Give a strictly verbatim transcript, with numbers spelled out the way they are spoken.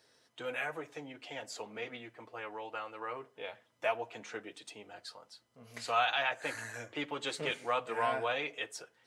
doing everything you can so maybe you can play a role down the road. Yeah. That will contribute to team excellence. Mm-hmm. So I, I think people just get rubbed the yeah. wrong way. It's